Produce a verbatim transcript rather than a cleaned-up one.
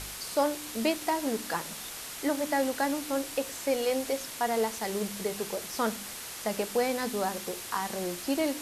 son betaglucanos. Los betaglucanos son excelentes para la salud de tu corazón, ya que pueden ayudarte a reducir el